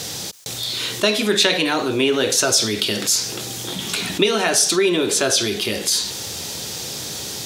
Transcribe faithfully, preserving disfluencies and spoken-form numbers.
Thank you for checking out the Miele accessory kits. Miele has three new accessory kits.